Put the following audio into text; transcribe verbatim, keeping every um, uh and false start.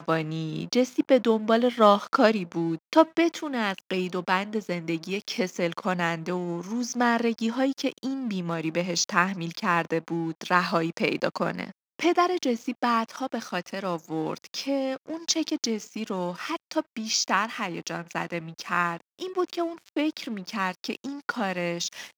جوانی جسی به دنبال راهکاری بود تا بتونه از قید و بند زندگی کسل کننده و روزمرگی هایی که این بیماری بهش تحمیل کرده بود رهایی پیدا کنه. پدر جسی بعدها به خاطر آورد که اون چه که جسی رو حتی بیشتر هیجان زده می‌کرد این بود که اون فکر می‌کرد که این کارش